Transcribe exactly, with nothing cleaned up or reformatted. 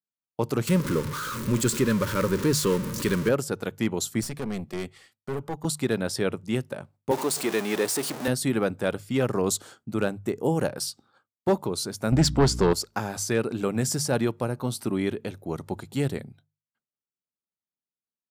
Otro ejemplo, muchos quieren bajar de peso, quieren verse atractivos físicamente, pero pocos quieren hacer dieta. Pocos quieren ir a ese gimnasio y levantar fierros durante horas. Pocos están dispuestos a hacer lo necesario para construir el cuerpo que quieren.